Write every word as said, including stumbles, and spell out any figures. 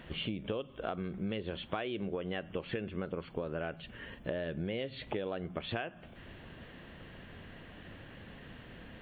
així tot, amb més espai, hem guanyat dos-cents metres quadrats eh, més que l'any passat.